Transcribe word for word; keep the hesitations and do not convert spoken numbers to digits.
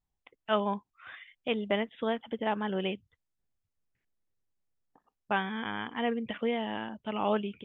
اه، البنات الصغيرة تحب تلعب مع الولاد. فانا بنت اخويا طلعالي